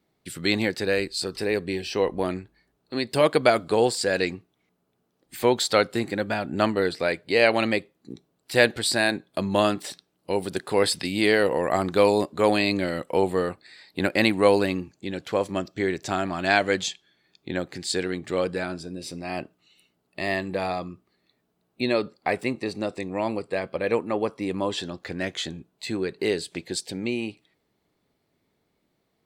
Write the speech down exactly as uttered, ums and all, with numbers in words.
Thank you for being here today. So today will be a short one. When we talk about goal setting, folks start thinking about numbers like, yeah, I want to make ten percent a month over the course of the year, or ongoing, or over, you know, any rolling, you know, twelve month period of time on average, you know, considering drawdowns and this and that. And, um, you know, I think there's nothing wrong with that, but I don't know what the emotional connection to it is, because to me,